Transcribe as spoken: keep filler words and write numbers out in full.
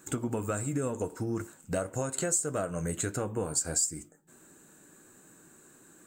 گفتگو با وحید آقاپور در پادکست برنامه کتاب باز هستید.